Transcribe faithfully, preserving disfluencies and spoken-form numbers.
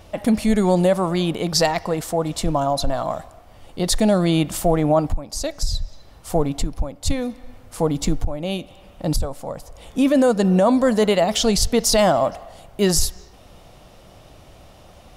That computer will never read exactly forty-two miles an hour. It's going to read forty-one point six, forty-two point two, forty-two point eight, and so forth. Even though the number that it actually spits out is